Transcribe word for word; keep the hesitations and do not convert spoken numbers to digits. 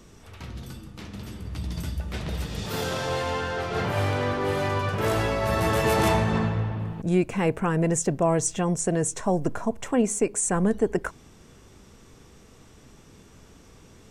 U K Prime Minister Boris Johnson has told the COP twenty-six summit that the